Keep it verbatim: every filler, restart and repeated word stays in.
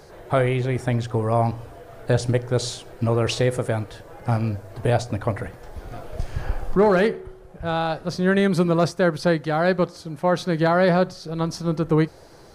How easily things go wrong. Let's make this another safe event and the best in the country. Rory, uh, listen, your name's on the list there beside Gary, but unfortunately Gary had an incident at the week.